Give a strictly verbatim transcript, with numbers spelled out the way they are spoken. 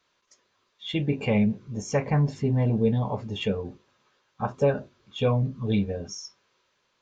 She became the second female winner of the show, after Joan Rivers.